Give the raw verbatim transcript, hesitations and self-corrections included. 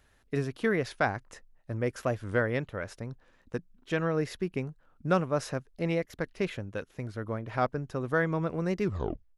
It is a curious fact, and makes life very interesting, that generally speaking, none of us have any expectation that things are going to happen till the very moment when they do.